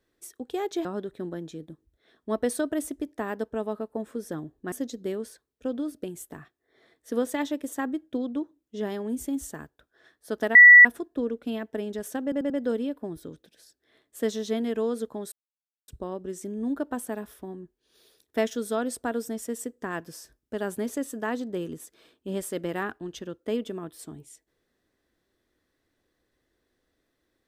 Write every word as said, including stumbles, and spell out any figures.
O que há de melhor do que um bandido? Uma pessoa precipitada provoca confusão, mas a de Deus produz bem-estar. Se você acha que sabe tudo, já é um insensato. Só terá futuro quem aprende a sabedoria com os outros. Seja generoso com os pobres e nunca passará fome. Feche os olhos para os necessitados, pelas necessidades deles, e receberá um tiroteio de maldições.